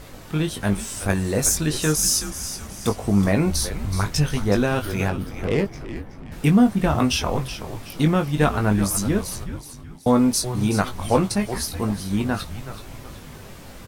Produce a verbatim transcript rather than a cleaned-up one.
ein verlässliches Dokument materieller Realität immer wieder anschaut, immer wieder analysiert und je nach Kontext und je nach